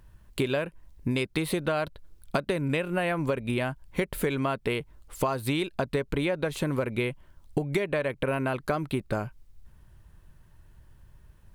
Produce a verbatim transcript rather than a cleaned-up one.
Killer, ਨੇਤੀ ਸਿਧਾਰਥ ਅਤੇ ਨਿਰਨਯਮ ਵਰਗੀਆਂ hit ਫਿਲਮਾਂ ਤੇ ਫ਼ਾਜ਼ੀਲ ਅਤੇ ਪ੍ਰਿਯਦਰਸ਼ਨ ਵਰਗੇ ਉੱਘੇ ਡਾਇਰੈਕਟਰਾਂ ਨਾਲ ਕੰਮ ਕੀਤਾ।